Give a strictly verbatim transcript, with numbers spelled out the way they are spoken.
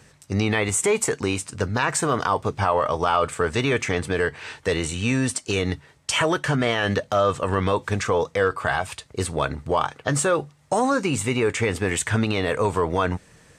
In the United States, at least, the maximum output power allowed for a video transmitter that is used in telecommand of a remote control aircraft is one watt. And so all of these video transmitters coming in at over one